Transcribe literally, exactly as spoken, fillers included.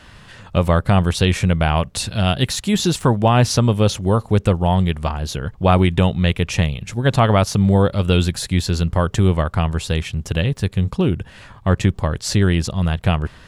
of our conversation about uh, excuses for why some of us work with the wrong advisor, why we don't make a change. We're going to talk about some more of those excuses in part two of our conversation today to conclude our two-part series on that conversation.